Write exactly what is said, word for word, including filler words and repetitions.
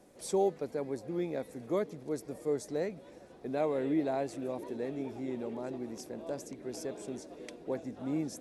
soap that I was doing, I forgot it was the first leg. And now I realize, you know, after landing here in Oman with these fantastic receptions, what it means.